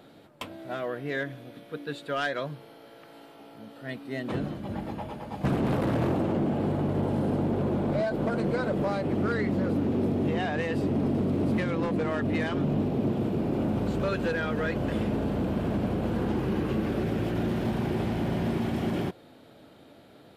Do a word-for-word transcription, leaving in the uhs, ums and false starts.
power here. We can put this to idle and crank the engine. Yeah, it's pretty good at five degrees, isn't it? Yeah, it is. Let's give it a little bit of R P M. Smooths it out right.